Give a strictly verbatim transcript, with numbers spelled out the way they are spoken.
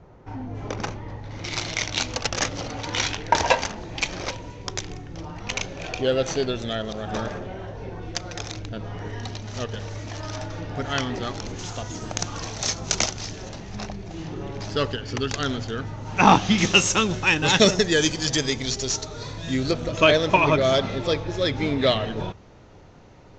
Yeah, let's say there's an island right here. And, okay. Put islands out. Stop. So, okay, so there's islands here. Oh, you got sung by an island? Yeah, you can just do that. You can just, just you lift the it's island like from the god. It's like, it's like being God.